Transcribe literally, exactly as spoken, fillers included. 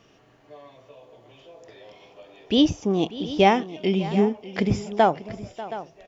песня я лью кристалл